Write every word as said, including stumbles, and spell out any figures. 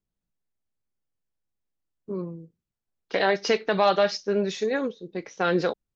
Hmm. Gerçekle bağdaştığını düşünüyor musun peki sence?